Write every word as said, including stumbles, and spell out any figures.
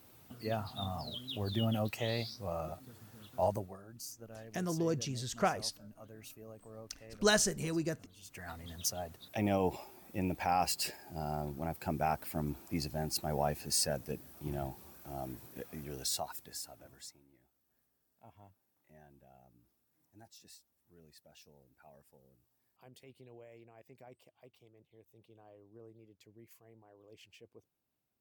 Yeah, uh, we're doing okay. Uh, all the words that I would and the Lord Jesus Christ. And others feel like we're okay. It's blessed. Here we got the- just drowning inside. I know in the past, uh, when I've come back from these events, my wife has said that, you know, um, you're the softest I've ever seen you. Uh-huh. And um, and that's just really special and powerful. And I'm taking away, you know, I think I, ca- I came in here thinking I really needed to reframe my relationship with